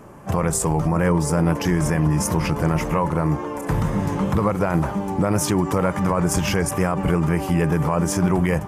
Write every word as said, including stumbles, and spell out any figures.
Toresovog Moreuza, na čijoj zemlji slušate naš program. Dobar dan, danas je utorak, dvadeset šesti april dve hiljade dvadeset druge.